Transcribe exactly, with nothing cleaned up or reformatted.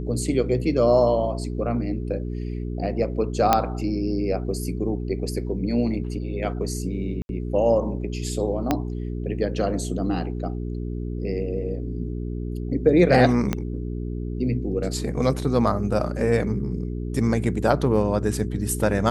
Il consiglio che ti do sicuramente è di appoggiarti a questi gruppi, a queste community, a questi forum che ci sono per viaggiare in Sud America. E, e per il resto, Ehm, dimmi pure. sì, un'altra domanda. Ehm, ti è mai capitato, ad esempio, di stare